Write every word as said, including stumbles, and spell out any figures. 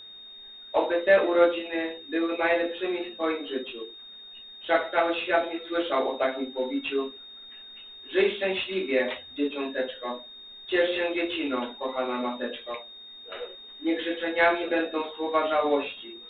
Oby te urodziny były najlepszymi w Twoim życiu. Wszak cały świat nie słyszał o takim powiciu. Żyj szczęśliwie, dzieciąteczko. Ciesz się dzieciną, kochana mateczko. Niech życzeniami będą słowa żałości.